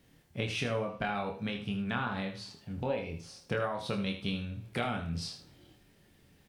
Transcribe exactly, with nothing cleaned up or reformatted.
a show about making knives and blades. They're also making guns.